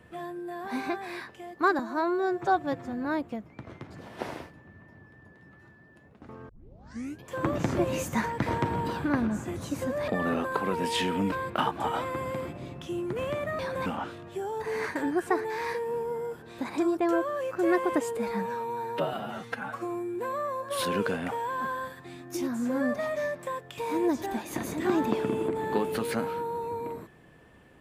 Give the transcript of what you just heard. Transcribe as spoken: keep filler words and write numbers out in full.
まだ半分食べてないけど。びっくりした。今のキスだよ。俺はこれで十分。あ、まああのさ、誰にでもこんなことしてるの？バカするかよ。じゃあなんで変な期待させないでよ。ゴッドさん、